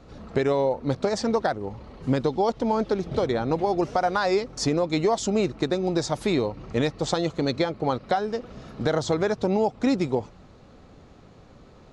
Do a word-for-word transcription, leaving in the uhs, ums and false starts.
pero me estoy haciendo cargo. Me tocó este momento de la historia, no puedo culpar a nadie, sino que yo asumir que tengo un desafío en estos años que me quedan como alcalde de resolver estos nudos críticos